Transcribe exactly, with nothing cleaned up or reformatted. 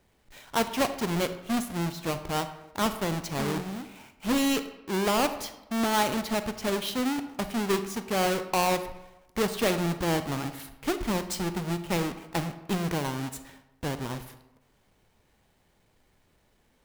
I've dropped him in it. He's the eavesdropper, our friend Terry. Mm-hmm. He loved my interpretation a few weeks ago of the Australian bird life compared to the U K and England bird life.